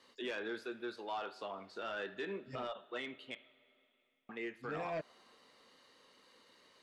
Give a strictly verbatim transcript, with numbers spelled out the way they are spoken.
Yeah, there's a, there's a lot of songs. Uh, didn't yeah. uh, Blame Camp nominated for yeah. an Oscar?